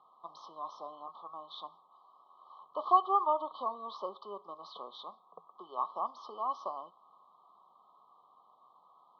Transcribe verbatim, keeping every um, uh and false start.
M C S A information. The Federal Motor Carrier Safety Administration, the F M C S A,